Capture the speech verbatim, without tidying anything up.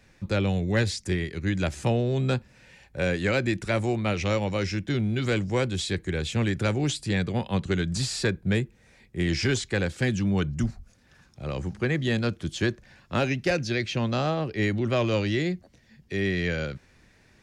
Talon Ouest et rue de la Faune. Euh, il y aura des travaux majeurs. On va ajouter une nouvelle voie de circulation. Les travaux se tiendront entre le dix-sept mai et jusqu'à la fin du mois d'août. Alors, vous prenez bien note tout de suite. Henri quatre, direction nord, et boulevard Laurier. Et euh,